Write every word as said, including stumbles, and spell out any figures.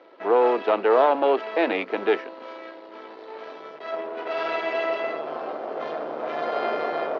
roads under almost any conditions.